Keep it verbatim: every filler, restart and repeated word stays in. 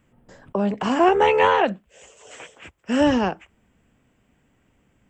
Und oh mein Gott.